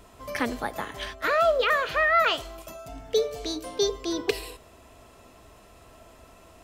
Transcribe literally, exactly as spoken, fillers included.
Kind of like that. I'm your heart. Beep, beep, beep, beep.